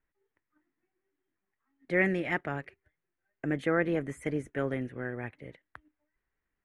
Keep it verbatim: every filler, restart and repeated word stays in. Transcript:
During the epoch, a majority of the city's buildings were erected.